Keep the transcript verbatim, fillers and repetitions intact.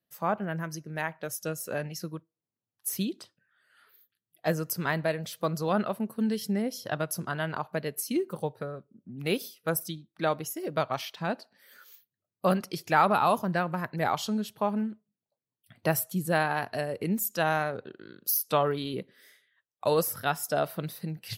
fort und dann haben sie gemerkt, dass das äh, nicht so gut zieht. Also zum einen bei den Sponsoren offenkundig nicht, aber zum anderen auch bei der Zielgruppe nicht, was die, glaube ich, sehr überrascht hat. Und ich glaube auch, und darüber hatten wir auch schon gesprochen, dass dieser äh, Insta-Story-Ausraster von Finn